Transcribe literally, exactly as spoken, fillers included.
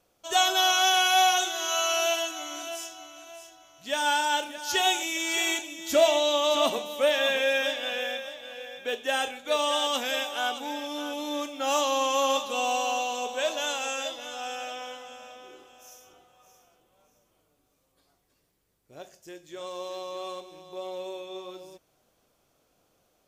گرچه این تحفه به درگاه عمو ناقابل است. وقت جام باز